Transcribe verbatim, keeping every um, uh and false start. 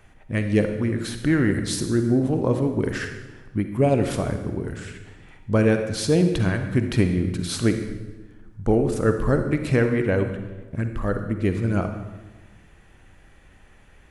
and yet we experience the removal of a wish. We gratify the wish, but at the same time continue to sleep. Both are partly carried out and partly given up.